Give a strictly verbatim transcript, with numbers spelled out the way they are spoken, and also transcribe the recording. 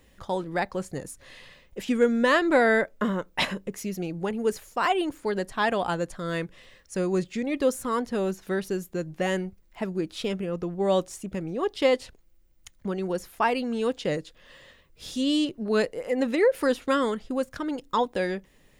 called recklessness. If you remember, uh, excuse me, when he was fighting for the title at the time, so it was Junior Dos Santos versus the then heavyweight champion of the world, Stipe Miocic. When he was fighting Miocic, he would, in the very first round, he was coming out there